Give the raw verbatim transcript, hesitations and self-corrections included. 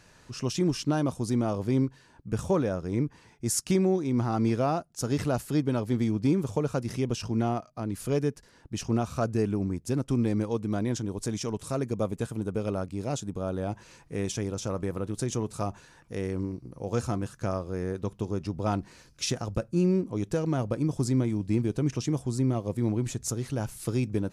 שלושים ושניים אחוז מהערבים בכל הערים הסכימו עם האמירה צריך להפריד בין ערבים ויהודים וכל אחד יחיה בשכונה הנפרדת, בשכונה חד-לאומית. זה נתון מאוד מעניין שאני רוצה לשאול אותך לגביו, ותכף נדבר על ההגירה שדיברה עליה שאירה שלבי, אבל אני רוצה לשאול אותך, עורך המחקר דוקטור ג'ובראן, כש-ארבעים או יותר מ-ארבעים אחוזים מהיהודים ויותר מ-שלושים אחוזים מהערבים אומרים שצריך להפריד בין